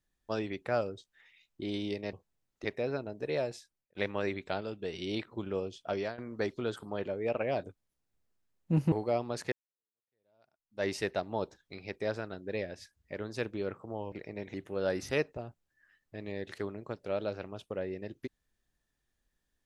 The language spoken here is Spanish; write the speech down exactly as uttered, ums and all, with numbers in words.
modificados. Y en el G T A San Andreas le modificaban los vehículos, habían vehículos como de la vida real. Yo Ujú. jugaba más que DayZ Mod en G T A San Andreas. Era un servidor como en el tipo DayZ, en el que uno encontraba las armas por ahí en el piso.